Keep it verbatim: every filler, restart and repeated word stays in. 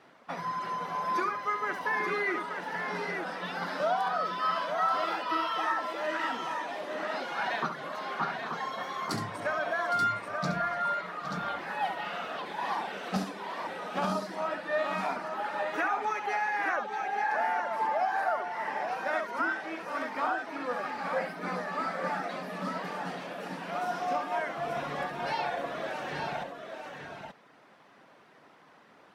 Do it for Mercedes!